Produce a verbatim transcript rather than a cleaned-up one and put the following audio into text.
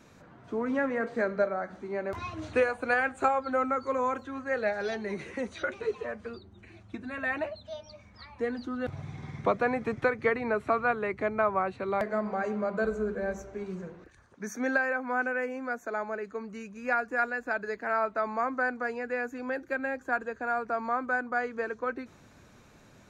चूड़ियां भी इत्थे अंदर रखतियां ने ते असनैन साहब ने उन्हां कोल होर चूजे लै लेने छोटे चैटू कितने लेने तीन चूजे पता नहीं तितर केड़ी नस्ल दा लेकिन ना माशाल्लाह का माई मदर्स रेसिपीज बिस्मिल्लाहिर्रहमानिर्रहीम अस्सलाम वालेकुम जी की हाल चाल है साडे देखण वाले तमाम बहन भाइयों दे असीं उम्मीद करने साडे देखण वाले तमाम बहन भाई बिल्कुल ठीक